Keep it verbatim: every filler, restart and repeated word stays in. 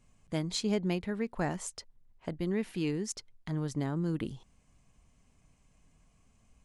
Then she had made her request, had been refused, and was now moody.